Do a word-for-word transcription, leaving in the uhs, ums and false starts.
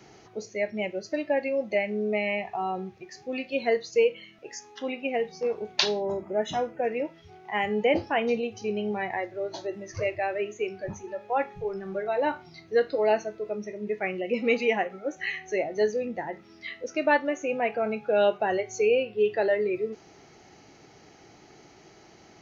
उससे अपने eyebrows fill कर रही हूँ। देन मैं एक स्पूली की हेल्प से एक स्पूली की हेल्प से उसको ब्रश आउट कर रही हूँ। And then finally cleaning my eyebrows with miss clear का वही same concealer pot four number वाला, जब थोड़ा सा तो कम से कम डिफाइन लगे मेरी आईब्रोज। सो या जस्ट डूइंग दैट। उसके बाद मैं सेम आइकॉनिक पैलेट से ये कलर ले रही हूँ।